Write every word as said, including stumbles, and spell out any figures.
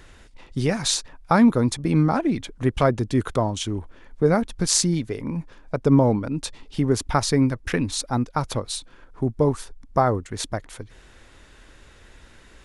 "Yes, I'm going to be married," replied the Duc d'Anjou, without perceiving, at the moment, he was passing the prince and Athos, who both bowed respectfully.